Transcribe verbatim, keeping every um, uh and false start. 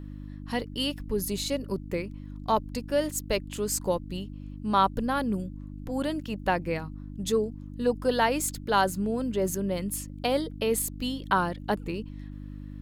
ਹਰੇਕ ਪੁਜ਼ੀਸ਼ਨ ਉੱਤੇ optical spectroscopy ਮਾਪਨਾਂ ਨੂੰ ਪੂਰਨ ਕੀਤਾ ਗਿਆ, ਜੋ ਲੋਕਲਾਈਜ਼ਡ plasmon resonance L S P R ਅਤੇ